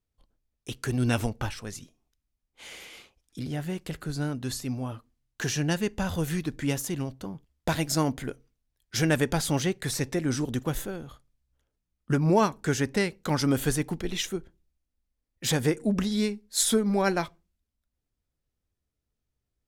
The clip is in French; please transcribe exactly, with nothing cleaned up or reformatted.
et que nous n'avons pas choisi. Il y avait quelques-uns de ces mois que je n'avais pas revus depuis assez longtemps. Par exemple, je n'avais pas songé que c'était le jour du coiffeur, le mois que j'étais quand je me faisais couper les cheveux. J'avais oublié ce mois-là.